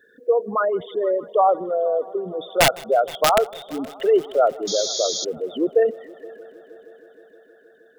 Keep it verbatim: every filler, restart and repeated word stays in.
Tocmai se toarnă primul strat de asfalt, sunt trei strate de asfalt prevăzute.